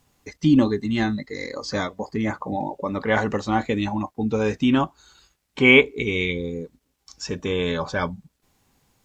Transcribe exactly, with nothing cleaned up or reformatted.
destino que tenían, que, o sea, vos tenías como, cuando creabas el personaje tenías unos puntos de destino que eh, se te, o sea,